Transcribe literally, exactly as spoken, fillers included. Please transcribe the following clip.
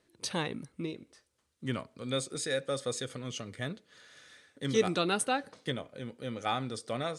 Time nehmt. Genau, und das ist ja etwas, was ihr von uns schon kennt. Im Jeden Ra- Donnerstag? Genau, im, im Rahmen des Donners,